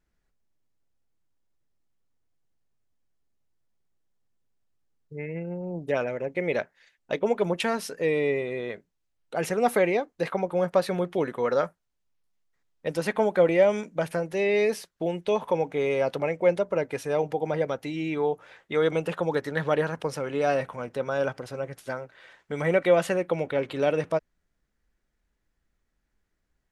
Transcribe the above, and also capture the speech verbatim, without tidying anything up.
Mm, ya, la verdad que mira, hay como que muchas, eh, al ser una feria, es como que un espacio muy público, ¿verdad? Entonces como que habrían bastantes puntos como que a tomar en cuenta para que sea un poco más llamativo y obviamente es como que tienes varias responsabilidades con el tema de las personas que te están, me imagino que va a ser como que alquilar de espacio.